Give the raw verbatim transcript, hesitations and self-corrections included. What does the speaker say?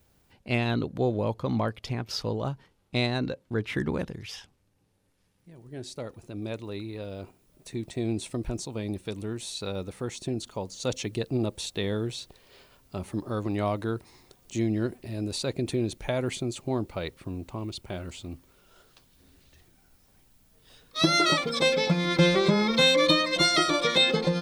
And we'll welcome Mark Tampsola and Richard Withers. Yeah, we're going to start with a medley, uh, two tunes from Pennsylvania Fiddlers. Uh, the first tune's called Such a Gettin' Upstairs uh, from Irvin Yager Junior, and the second tune is Patterson's Hornpipe from Thomas Patterson.